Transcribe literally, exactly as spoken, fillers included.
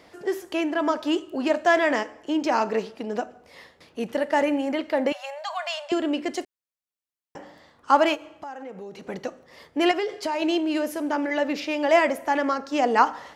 കേന്ദ്രമാക്കി ഉയർത്താനാണ് ഇന്ത്യ ആഗ്രഹിക്കുന്നത്. ഇത്തരക്കാരെ നേരിൽ കണ്ട് എന്തുകൊണ്ട് ഇന്ത്യ ഒരു മികച്ച അവരെ പറഞ്ഞ് ബോധ്യപ്പെടുത്തും. നിലവിൽ ചൈനയും യു എസും തമ്മിലുള്ള വിഷയങ്ങളെ അടിസ്ഥാനമാക്കിയല്ല